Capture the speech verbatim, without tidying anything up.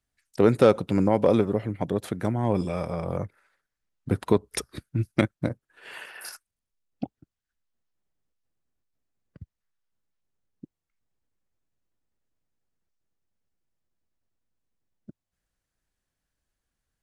طب انت كنت من النوع بقى اللي بيروح المحاضرات في الجامعة ولا بتكت؟